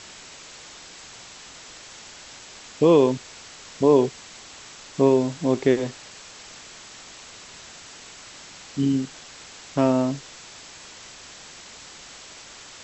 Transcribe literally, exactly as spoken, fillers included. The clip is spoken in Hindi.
Oh, oh, oh, okay. हम्म, हाँ।